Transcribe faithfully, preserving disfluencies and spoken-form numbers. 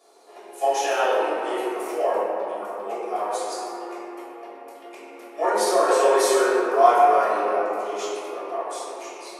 Functionality being performed in your remote power system. Morningstar has always served a broad variety of applications with our power solutions.